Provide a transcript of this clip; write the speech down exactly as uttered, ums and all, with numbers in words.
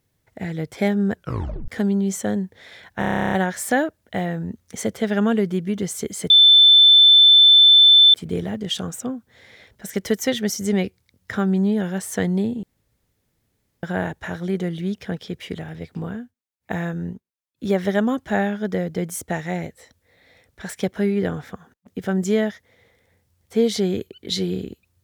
euh, le thème comme minuit sonne. Euh, alors ça, euh, c'était vraiment le début de c- cette idée-là de chanson. Parce que tout de suite, je me suis dit, mais quand minuit aura sonné, il aura parlé de lui quand il n'est plus là avec moi. Euh, il a vraiment peur de, de disparaître parce qu'il n'y a pas eu d'enfant. Il va me dire, tu sais, j'ai, j'ai,